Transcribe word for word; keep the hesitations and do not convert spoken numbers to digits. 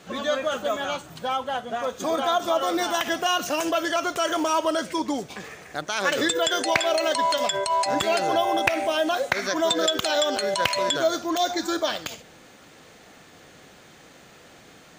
সরকার যত নেতা খেতে আর সাংবাদিক আছে তাকে মা বোনের তুতু হিজড়াকে গোবরা দিচ্ছে না হিজড়া কোনো অনুদান পায় না কোনো অনুদান চাইও না কোনো কিছুই পায় না